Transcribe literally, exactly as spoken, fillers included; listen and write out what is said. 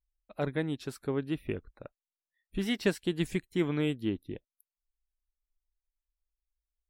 органического дефекта. Физически дефективные дети.